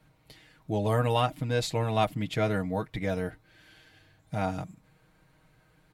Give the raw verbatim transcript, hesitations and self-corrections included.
We'll learn a lot from this, learn a lot from each other, and work together. Uh,